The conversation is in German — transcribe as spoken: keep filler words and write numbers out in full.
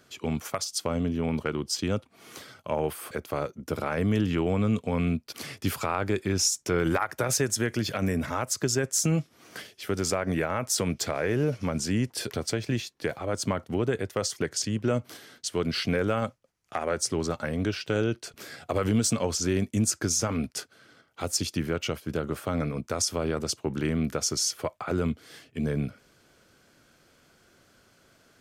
um fast zwei Millionen reduziert auf etwa drei Millionen. Und die Frage ist, lag das jetzt wirklich an den Hartz-Gesetzen? Ich würde sagen, ja, zum Teil. Man sieht tatsächlich, der Arbeitsmarkt wurde etwas flexibler. Es wurden schneller Arbeitslose eingestellt. Aber wir müssen auch sehen, insgesamt hat sich die Wirtschaft wieder gefangen. Und das war ja das Problem, dass es vor allem in den